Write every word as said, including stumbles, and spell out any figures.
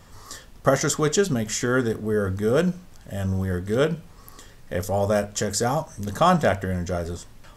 Pressure switches, make sure that we're good, and we are good. If all that checks out, the contactor energizes.